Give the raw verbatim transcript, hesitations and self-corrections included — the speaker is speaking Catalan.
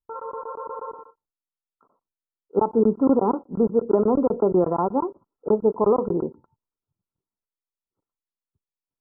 La pintura, visiblement deteriorada, és de color gris.